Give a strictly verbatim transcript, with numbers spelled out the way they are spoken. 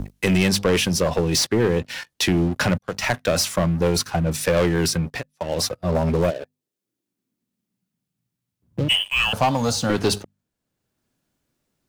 in the inspirations of the Holy Spirit to kind of protect us from those kind of failures and pitfalls along the way. If I'm a listener at this point,